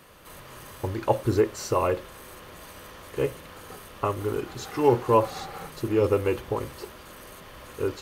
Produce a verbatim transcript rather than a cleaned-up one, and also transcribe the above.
on the opposite side. Okay, I'm going to just draw across to the other midpoint. It's